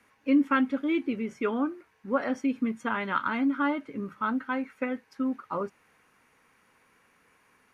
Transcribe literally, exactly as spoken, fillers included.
Infanteriedivision, wo er sich mit seiner Einheit im Frankreichfeldzug auszeichnet.